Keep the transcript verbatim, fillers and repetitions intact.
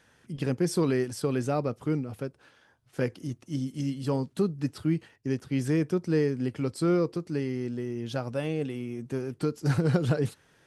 ils grimpaient sur les, sur les arbres à prunes, en fait. Fait qu'ils ils, ils ont tout détruit. Ils détruisaient toutes les, les clôtures, tous les, les jardins, les, de, tout.